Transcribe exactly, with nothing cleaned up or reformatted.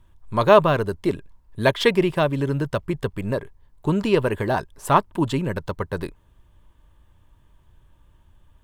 மகாபாரதத்தில், லக்ஷகிரிஹாவிலிருந்து தப்பித்த பின்னர் குந்தி அவர்களால் சாத் பூஜை நடத்தப்பட்டது.